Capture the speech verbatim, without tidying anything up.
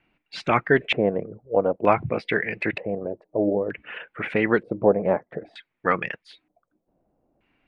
Stockard Channing won a Blockbuster Entertainment Award for Favorite Supporting Actress, Romance.